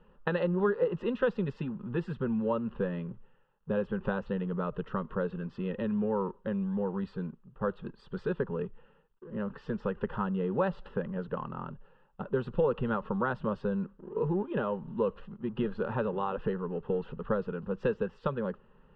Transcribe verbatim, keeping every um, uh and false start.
And and we're it's interesting to see. This has been one thing that has been fascinating about the Trump presidency, and, and more and more recent parts of it specifically. You know, since like the Kanye West thing has gone on. Uh, there's a poll that came out from Rasmussen, who you know, look, it gives has a lot of favorable polls for the president, but says that something like